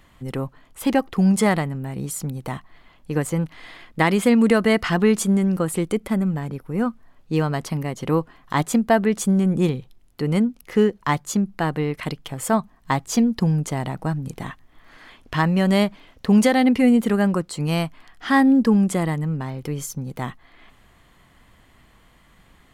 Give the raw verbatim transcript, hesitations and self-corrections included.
으로 새벽 동자라는 말이 있습니다. 이것은 날이 셀 무렵에 밥을 짓는 것을 뜻하는 말이고요. 이와 마찬가지로 아침밥을 짓는 일 또는 그 아침밥을 가리켜서 아침 동자라고 합니다. 반면에 동자라는 표현이 들어간 것 중에 한 동자라는 말도 있습니다.